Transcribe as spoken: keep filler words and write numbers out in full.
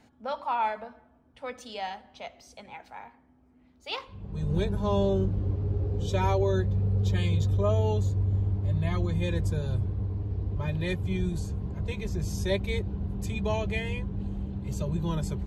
low-carb tortilla chips in the air fryer. So yeah. We went home, showered, changed clothes, and now we're headed to my nephew's, I think it's his second T-ball game. And so we're going to